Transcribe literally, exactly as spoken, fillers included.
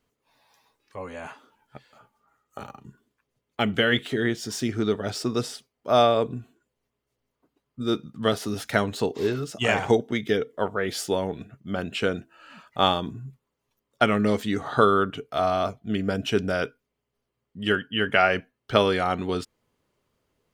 Oh yeah. Um, I'm very curious to see who the rest of this um, the rest of this council is. Yeah. I hope we get a Ray Sloan mention. Um, I don't know if you heard uh, me mention that your your guy Pelion was